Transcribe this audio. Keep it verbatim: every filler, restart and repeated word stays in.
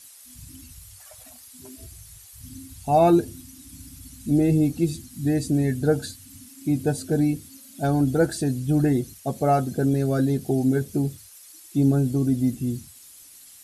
हाल में ही किस देश ने ड्रग्स की तस्करी एवं ड्रग्स से जुड़े अपराध करने वाले को मृत्यु की मंजूरी दी थी?